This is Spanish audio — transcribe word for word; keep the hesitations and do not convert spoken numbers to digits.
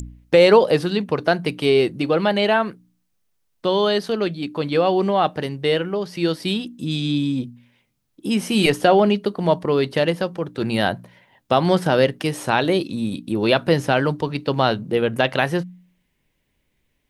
Pero eso es lo importante, que de igual manera todo eso lo lle- conlleva a uno a aprenderlo sí o sí y, y sí, está bonito como aprovechar esa oportunidad. Vamos a ver qué sale y, y voy a pensarlo un poquito más. De verdad, gracias.